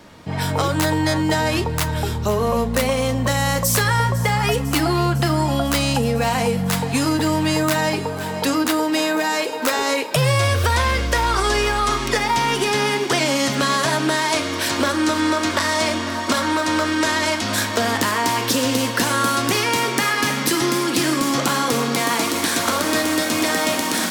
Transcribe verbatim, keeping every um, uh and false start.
Oh, na na night, hoping that someday you do me right, you do me right, do do me right, right. Even though you're playing with my mind, my my my mind, my my my mind, but I keep coming back to you all night, all na na night.